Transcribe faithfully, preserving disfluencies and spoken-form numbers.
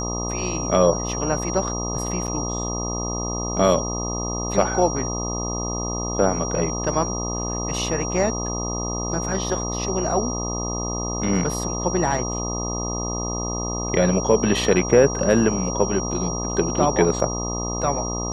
في اه شغلها في ضغط بس في فلوس، اه في صح، مقابل. فاهمك، ايوه. تمام. الشركات ما فيهاش ضغط الشغل قوي امم بس مقابل عادي. يعني مقابل الشركات اقل من مقابل البنوك، انت بتقول كده طبعا، صح؟ طبعا.